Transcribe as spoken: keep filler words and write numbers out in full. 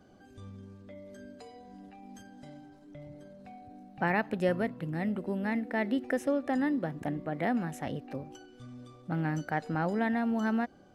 para pejabat dengan dukungan Kadi Kesultanan Banten pada masa itu mengangkat Maulana Muhammad